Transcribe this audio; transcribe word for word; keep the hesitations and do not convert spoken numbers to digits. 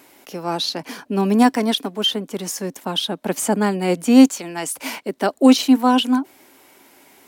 ваши. Но меня, конечно, больше интересует ваша профессиональная деятельность. Это очень важно.